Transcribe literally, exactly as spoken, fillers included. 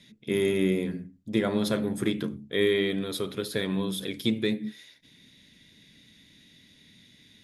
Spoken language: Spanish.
eh, digamos algún frito. Eh, nosotros tenemos el kibbe.